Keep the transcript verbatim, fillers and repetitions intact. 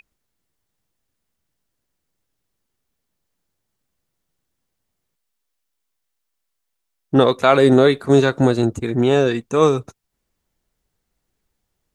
No, claro, y no, y comienza como a sentir miedo y todo.